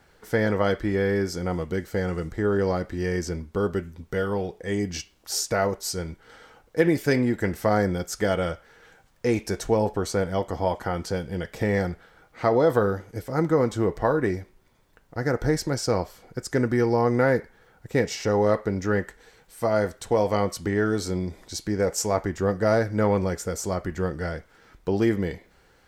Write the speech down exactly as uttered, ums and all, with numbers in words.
fan of I P As, and I'm a big fan of Imperial I P As and bourbon barrel aged stouts and anything you can find that's got a eight to twelve percent alcohol content in a can. However, if I'm going to a party, I got to pace myself. It's going to be a long night. I can't show up and drink five twelve ounce beers and just be that sloppy drunk guy. No one likes that sloppy drunk guy. Believe me.